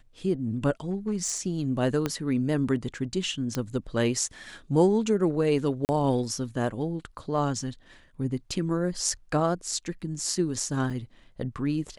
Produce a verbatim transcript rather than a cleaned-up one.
hidden but always seen by those who remembered the traditions of the place, mouldered away the walls of that old closet where the timorous, God-stricken suicide had breathed